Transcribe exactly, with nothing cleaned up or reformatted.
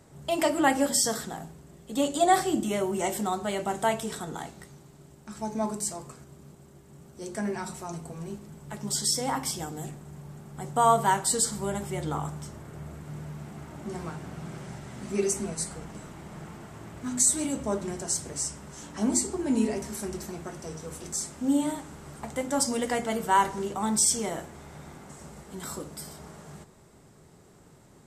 En kyk hoe lyk jou gesig nou? Het jy enige idee hoe jy vanaand by jou partytjie gaan lyk? Ag, wat maak dit saak? Jy kan in elk geval nie kom nie. Ek moes gesê ek's jammer. My pa werk soos gewoonlik weer laat. Nee man, ek weet dis nie jou skuld nie. Maar ek sweer jou pa doen dit as pris. Hy moes op 'n manier uitgevind het van die partytjie of iets. Nee, ek dink daar's moeilikheid by die werk met die A N C. En goed.